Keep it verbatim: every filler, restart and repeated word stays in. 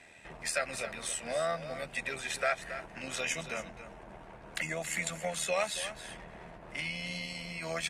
está nos abençoando, o momento de Deus está nos ajudando. E eu fiz um consórcio e hoje